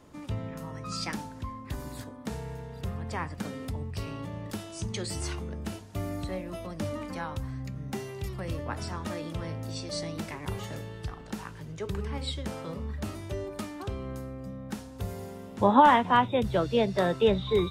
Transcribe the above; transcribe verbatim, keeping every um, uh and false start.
然后很香，还不错，然后价格也 OK， 就是炒了。所以如果你比较嗯会晚上会因为一些声音干扰睡不着的话，可能就不太适合。我后来发现酒店的电视